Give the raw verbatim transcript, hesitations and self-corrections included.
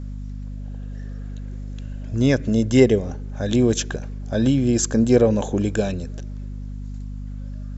нет не дерево оливочка оливия искандеровна хулиганит